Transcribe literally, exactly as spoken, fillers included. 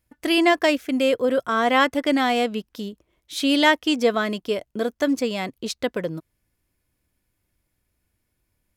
കത്രീന കൈഫിന്റെ ഒരു ആരാധകനായ വിക്കി, ഷീല കി ജവാനിക്ക് നൃത്തം ചെയ്യാൻ ഇഷ്ടപ്പെടുന്നു.